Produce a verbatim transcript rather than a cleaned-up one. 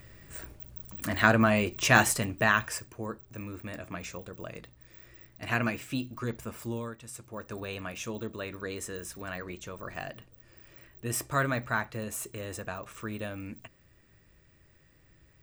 And how do my chest and back support the movement of my shoulder blade? And how do my feet grip the floor to support the way my shoulder blade raises when I reach overhead? This part of my practice is about freedom